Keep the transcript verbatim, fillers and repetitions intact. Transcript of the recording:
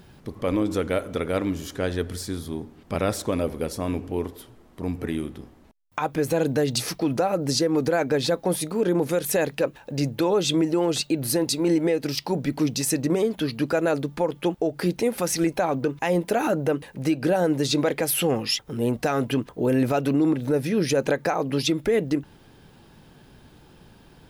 Porque para nós dragarmos os cais é preciso parar-se com a navegação no porto por um período. Apesar das dificuldades, Hemodraga já conseguiu remover cerca de dois milhões e duzentos mil metros cúbicos de sedimentos do canal do Porto, o que tem facilitado a entrada de grandes embarcações. No entanto, o elevado número de navios atracados impede